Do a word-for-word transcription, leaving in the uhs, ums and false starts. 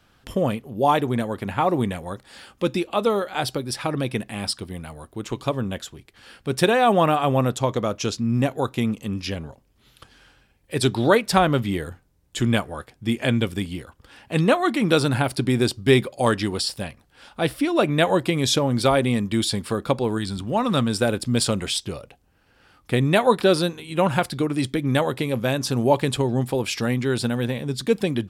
point, why do we network and how do we network? But the other aspect is how to make an ask of your network, which we'll cover next week. But today I want to I want to talk about just networking in general. It's a great time of year to network, the end of the year. And networking doesn't have to be this big, arduous thing. I feel like networking is so anxiety-inducing for a couple of reasons. One of them is that it's misunderstood. Okay, network doesn't, you don't have to go to these big networking events and walk into a room full of strangers and everything. And it's a good thing to